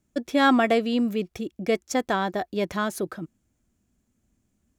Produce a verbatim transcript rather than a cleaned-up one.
അയോദ്ധ്യാമടവീം വിദ്ധി ഗച്ഛ താത യഥാസുഖം